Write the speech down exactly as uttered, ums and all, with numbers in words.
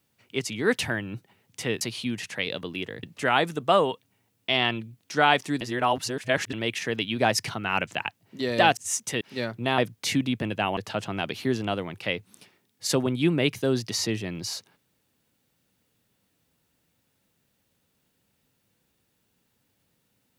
It's your turn to, it's a huge trait of a leader. Drive the boat and drive through the zero dollar and make sure that you guys come out of that. Yeah, That's yeah. to, yeah. Now I'm too deep into that. I want to touch on that, but here's another one, Kay. So when you make those decisions,